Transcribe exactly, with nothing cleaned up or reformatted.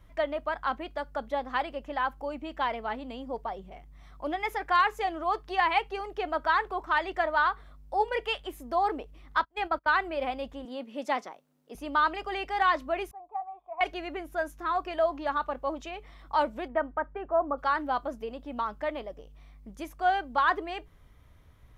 करने पर अभी तक कब्जाधारी के खिलाफ कोई भी कार्यवाही नहीं हो पाई है। उन्होंने सरकार से अनुरोध किया है कि उनके मकान को खाली करवा उम्र के इस दौर में अपने मकान में रहने के लिए भेजा जाए। इसी मामले को लेकर आज बड़ी संख्या में शहर की विभिन्न संस्थाओं के लोग यहां पर पहुंचे और वृद्ध दंपत्ति को मकान वापस देने की मांग करने लगे, जिसको बाद में